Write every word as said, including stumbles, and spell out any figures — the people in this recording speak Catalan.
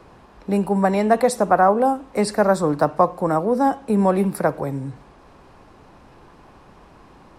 L'inconvenient d'aquesta paraula és que resulta poc coneguda i molt infreqüent.